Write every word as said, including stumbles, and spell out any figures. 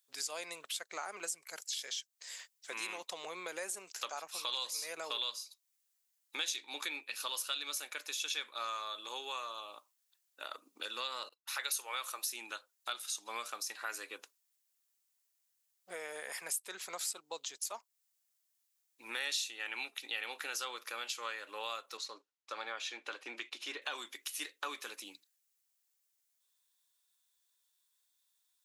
ديزايننج بشكل عام لازم كارت الشاشه، فدي مم. نقطه مهمه لازم تعرفها. خلاص ان هي لو خلاص ماشي ممكن خلاص خلي مثلا كارت الشاشه يبقى اللي هو اللي هو حاجه سبعمية وخمسين ده ألف وسبعمية وخمسين حاجه زي كده. احنا ستيل في نفس البادجت صح؟ ماشي يعني ممكن يعني ممكن ازود كمان شويه اللي هو توصل تمانية وعشرين تلاتين بالكتير قوي بالكتير قوي تلاتين.